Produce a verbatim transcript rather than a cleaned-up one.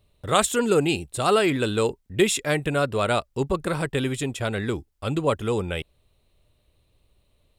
రాష్ట్రంలోని చాలా ఇళ్లల్లో డిష్ యాంటెన్నా ద్వారా ఉపగ్రహ టెలివిజన్ ఛానళ్లు అందుబాటులో ఉన్నాయి.